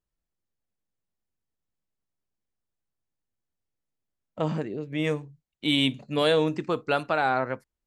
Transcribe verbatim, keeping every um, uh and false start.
Ah, Dios mío. Y no hay algún tipo de plan para